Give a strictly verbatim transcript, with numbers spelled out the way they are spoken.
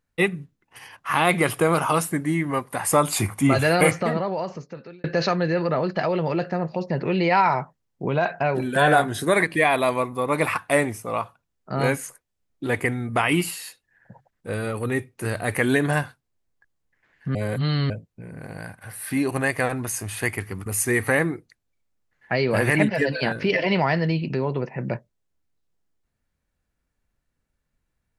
إد حاجة لتامر حسني دي ما بتحصلش ما كتير. ده اللي انا مستغربه اصلا. انت بتقول لي انت عمرو دياب، انا قلت اول ما اقول لك تامر حسني هتقول لي يا ولا لا لا، وبتاع. مش درجة ليه، لا برضه الراجل حقاني الصراحة. اه. بس لكن بعيش، آه، أغنية أكلمها. آه، امم. آه، في أغنية كمان بس مش فاكر كده، بس فاهم. ايوه أغاني بتحب اغانيها، كده. في اغاني معينه ليك برضه بتحبها؟